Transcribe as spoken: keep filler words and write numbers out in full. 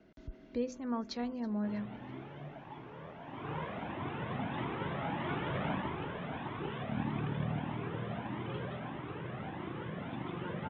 песня молчание моря.